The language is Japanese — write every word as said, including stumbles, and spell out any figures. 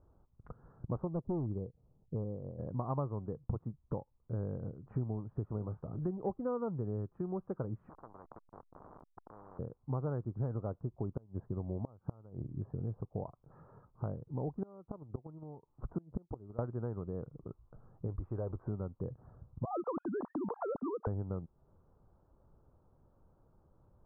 まあ、そんな経緯で、えー、まあ、Amazon でポチッと、えー、注文してしまいました。で、沖縄なんでね、注文してからいっしゅうかんぐらい、えー、混ざないといけないのが結構痛いんですけども、まあ、しゃあないですよね、そこは。はい。まあ、沖縄は多分どこにも普通に店舗で売られてないので、エヌピーシー ライブツーなんて、まあ、大変なん